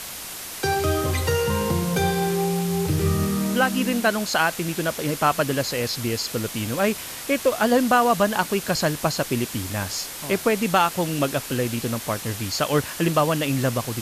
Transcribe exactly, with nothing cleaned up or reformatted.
Lagi rin tanong sa atin dito na ipapadala sa S B S Filipino ay, ito, halimbawa ba na ako'y kasal pa sa Pilipinas? Oh. Eh, pwede ba akong mag-apply dito ng partner visa? Or halimbawa na in love ako dito